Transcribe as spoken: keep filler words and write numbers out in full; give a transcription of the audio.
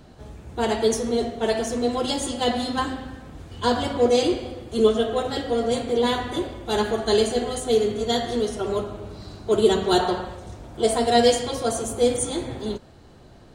para que, su, para que su memoria siga viva, hable por él y nos recuerde el poder del arte para fortalecer nuestra identidad y nuestro amor por Irapuato. Les agradezco su asistencia y